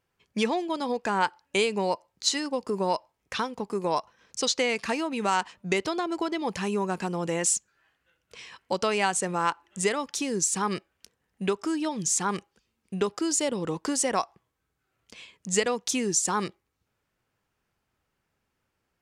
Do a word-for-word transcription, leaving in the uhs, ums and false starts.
日本語のほか、英語、中国語、韓国語、そして火曜日はベトナム語でも対応が可能です。お問い合わせは ゼロきゅうさん ろくよんさん ろくゼロろくゼロ ゼロきゅうさん